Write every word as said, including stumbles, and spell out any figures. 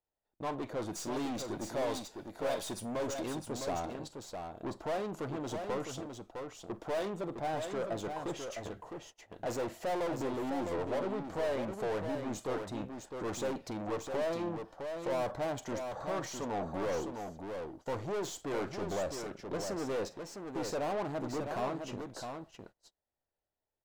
Not because it's least, but because perhaps it's most emphasized. We're praying for him as a person. We're praying for the pastor as a Christian, as a fellow believer. What are we praying for in Hebrews thirteen, verse eighteen? We're praying for our pastor's personal growth, for his spiritual blessing. Listen to this. He said, I want to have a good conscience.